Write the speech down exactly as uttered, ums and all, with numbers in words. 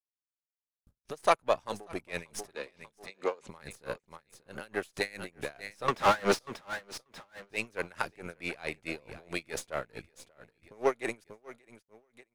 Let's talk about humble beginnings today, and growth mindset, mindset, and understanding that sometimes, sometimes, sometimes things are not going to be ideal when we get started. When we're getting, when we're getting, when we're getting